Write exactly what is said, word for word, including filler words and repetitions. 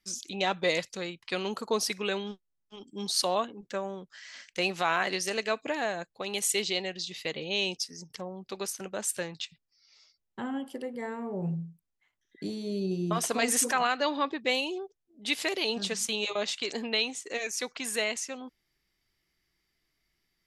em aberto aí, porque eu nunca consigo ler um, um um só, então tem vários. É legal para conhecer gêneros diferentes, então tô gostando bastante. Ah, que legal. E Nossa, como mas que eu... escalada é um hobby bem diferente, assim. Eu acho que nem se eh, se eu quisesse, eu não